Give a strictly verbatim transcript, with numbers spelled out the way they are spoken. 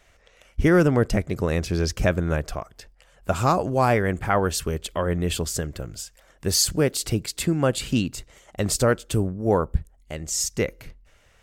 Here are the more technical answers as Kevin and I talked. The hot wire and power switch are initial symptoms. The switch takes too much heat and starts to warp and stick.